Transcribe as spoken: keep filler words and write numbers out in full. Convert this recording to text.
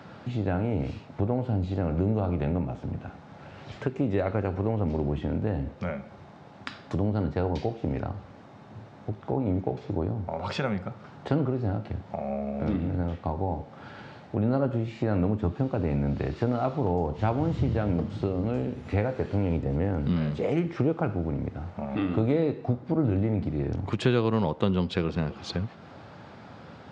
시장이 부동산 시장을 능가하게 된 건 맞습니다. 특히 이제 아까 제가 부동산 물어보시는데 네. 부동산은 제가 보면 꼭지입니다. 꼭, 꼭 이미 꼭지고요. 어, 확실합니까? 저는 그렇게 생각해요. 어... 그렇게 생각하고 우리나라 주식시장 너무 저평가되어 있는데 저는 앞으로 자본시장 육성을 제가 대통령이 되면 음. 제일 주력할 부분입니다. 음. 그게 국부를 늘리는 길이에요. 구체적으로는 어떤 정책을 생각하세요?